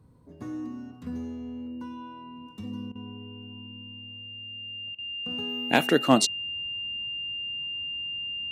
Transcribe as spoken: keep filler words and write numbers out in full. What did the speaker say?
After concert